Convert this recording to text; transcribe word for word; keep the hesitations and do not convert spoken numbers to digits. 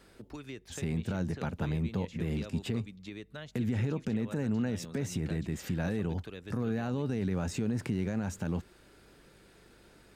Se entra al departamento de El Quiché, el viajero penetra en una especie de desfiladero rodeado de elevaciones que llegan hasta los